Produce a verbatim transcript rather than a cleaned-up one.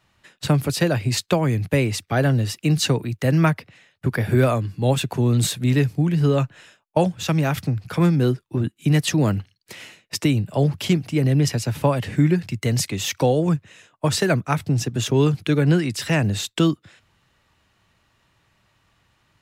som fortæller historien bag spejdernes indtog i Danmark. Du kan høre om morsekodens vilde muligheder, og som i aften komme med ud i naturen. Sten og Kim, de har nemlig sat sig for at hylde de danske skove, og selvom aftens episode dykker ned i træernes død,